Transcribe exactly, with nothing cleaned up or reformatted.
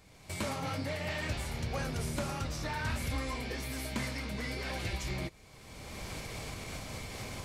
When the sun shines through, is this really real?